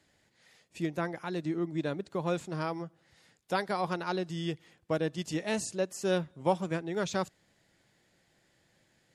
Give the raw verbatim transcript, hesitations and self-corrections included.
Vielen Dank alle, die irgendwie da mitgeholfen haben. Danke auch an alle, die bei der D T S letzte Woche, wir hatten Jüngerschaft,